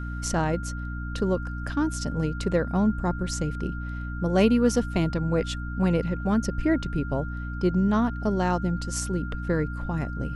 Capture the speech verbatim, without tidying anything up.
Besides, to look constantly to their own proper safety. Milady was a phantom which, when it had once appeared to people, did not allow them to sleep very quietly.